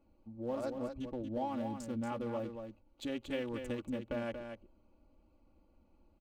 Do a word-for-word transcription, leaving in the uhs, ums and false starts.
wasn't what people wanted, so now they're like, J K, we're taking it back.